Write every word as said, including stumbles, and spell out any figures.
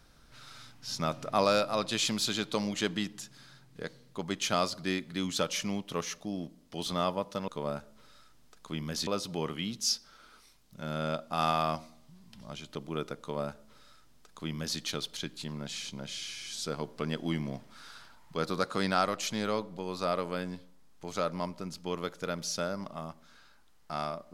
snad. Ale, ale těším se, že to může být jakoby čas, kdy, kdy už začnu trošku poznávat ten takové, takový mezilesbor víc a, a že to bude takové, takový mezičas předtím, než, než se ho plně ujmu. Bude to takový náročný rok, bo zároveň pořád mám ten sbor, ve kterém jsem a, a